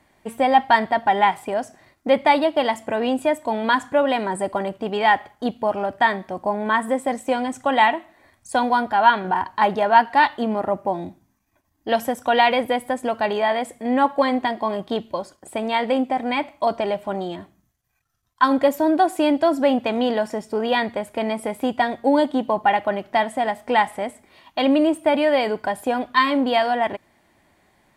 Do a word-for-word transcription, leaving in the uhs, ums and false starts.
Estela Panta Palacios detalla que las provincias con más problemas de conectividad y por lo tanto con más deserción escolar son Huancabamba, Ayabaca y Morropón. Los escolares de estas localidades no cuentan con equipos, señal de internet o telefonía. Aunque son doscientos veinte mil los estudiantes que necesitan un equipo para conectarse a las clases, el Ministerio de Educación ha enviado a la